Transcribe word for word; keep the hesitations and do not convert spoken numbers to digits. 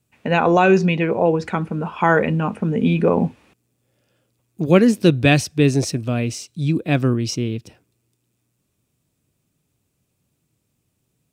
And that allows me to always come from the heart and not from the ego. What is the best business advice you ever received?